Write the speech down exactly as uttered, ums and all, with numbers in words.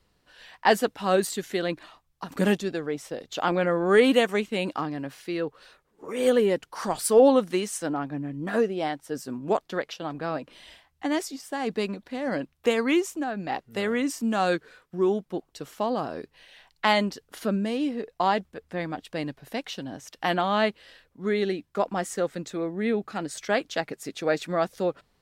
as opposed to feeling, I'm going to do the research. I'm going to read everything. I'm going to feel really across all of this and I'm going to know the answers and what direction I'm going. And as you say, being a parent, there is no map. No. There is no rule book to follow. And for me, I'd very much been a perfectionist, and I really got myself into a real kind of straitjacket situation where I thought,